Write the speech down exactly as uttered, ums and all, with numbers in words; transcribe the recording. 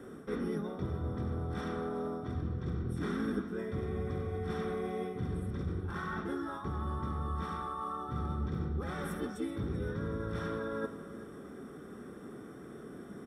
Take me home to the place I belong, West Virginia.